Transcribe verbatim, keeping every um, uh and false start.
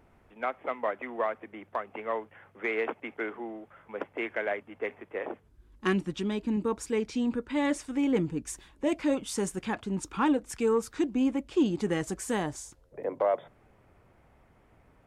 Not somebody who ought to be pointing out various people who must take a lie detector test. And the Jamaican bobsleigh team prepares for the Olympics. Their coach says the captain's pilot skills could be the key to their success. In bobs